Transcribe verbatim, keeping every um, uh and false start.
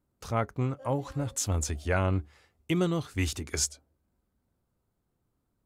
auch nach zwanzig Jahren immer noch wichtig ist.